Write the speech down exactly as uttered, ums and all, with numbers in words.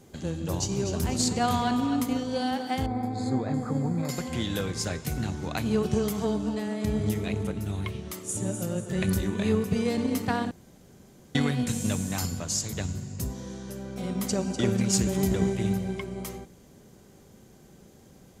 Từng chiều anh đón đưa em. Dù em không muốn nghe bất kỳ lời giải thích nào của anh, yêu thương hôm nay, nhưng anh vẫn nói sợ tình anh yêu, yêu biến tan. Yêu em thật nồng nàn và say đắm. Em trong yêu từ giây phút đầu tiên.